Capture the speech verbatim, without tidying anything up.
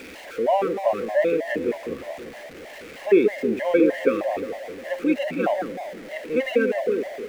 Long Fontaine, Edmonton. Please enjoy your film. If we can help, hit the other